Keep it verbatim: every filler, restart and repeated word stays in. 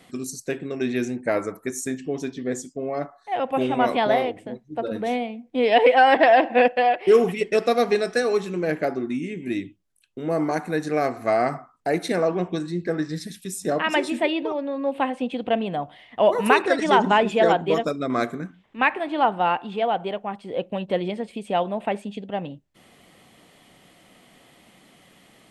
Suas tecnologias em casa, porque se sente como se estivesse com uma, É, eu com posso chamar uma, assim, com uma, com Alexa, uma tá tudo ajudante. bem? E aí, Eu vi, eu tava vendo até hoje no Mercado Livre uma máquina de lavar. Aí tinha lá alguma coisa de inteligência artificial. Ah, Pensei, mas isso gente, aí não, não, não faz sentido pra mim, não. Ó, qual foi a máquina de inteligência lavar e artificial que geladeira. botaram na máquina? Máquina de lavar e geladeira com, arti- eh, com inteligência artificial não faz sentido pra mim.